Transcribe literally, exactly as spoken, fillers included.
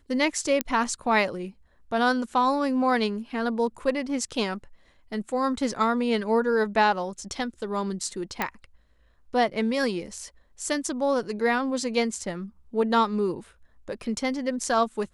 The next day passed quietly, but on the following morning Hannibal quitted his camp and formed his army in order of battle to tempt the Romans to attack. But Aemilius, sensible that the ground was against him, would not move, but contented himself with